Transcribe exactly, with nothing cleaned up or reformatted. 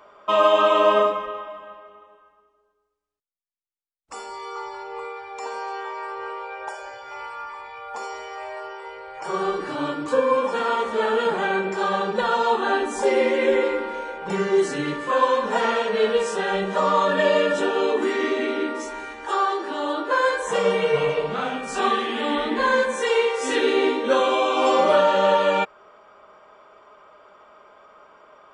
Come, come to Bethlehem, come now and sing. Music from heaven is sent on angel wings. Come, come and sing, come and sing, come and sing, sing Noel.